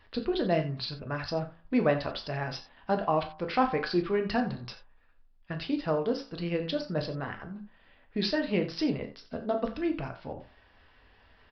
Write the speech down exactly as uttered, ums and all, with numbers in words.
To put an end to the matter, we went upstairs and asked the traffic superintendent, and he told us that he had just met a man who said he had seen it at number three platform.